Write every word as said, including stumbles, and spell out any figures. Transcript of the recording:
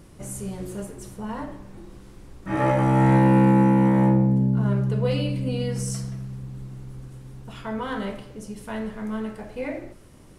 S C N says it's flat. Um, the way you can use the harmonic is you find the harmonic up here.